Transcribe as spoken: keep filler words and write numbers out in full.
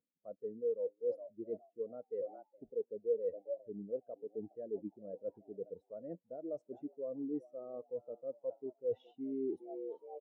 partenerilor au fost direcționate cu precădere pe minori ca potențiale victime ale traficului de persoane, dar la sfârșitul anului s-a constatat faptul că și